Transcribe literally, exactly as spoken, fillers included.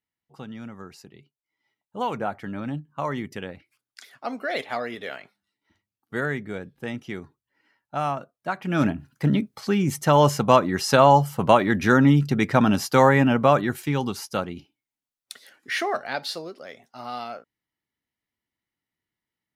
Brooklyn University. Hello, Doctor Noonan. How are you today? I'm great. How are you doing? Very good. Thank you. Uh, Doctor Noonan, can you please tell us about yourself, about your journey to become an historian, and about your field of study? Sure, absolutely. Uh,